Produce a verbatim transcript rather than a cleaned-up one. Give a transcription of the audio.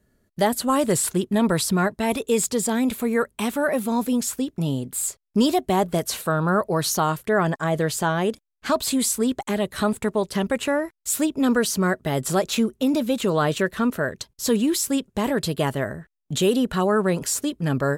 That's why the Sleep Number Smart Bed is designed for your ever-evolving sleep needs. Need a bed that's firmer or softer on either side? Helps you sleep at a comfortable temperature? Sleep Number Smart Beds let you individualize your comfort so you sleep better together. J D Power ranks Sleep Number